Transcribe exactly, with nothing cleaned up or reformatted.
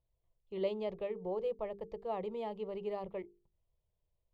இளைஞர்கள் போதை பழக்கத்துக்கு அடிமையாகி வருகிறார்கள்.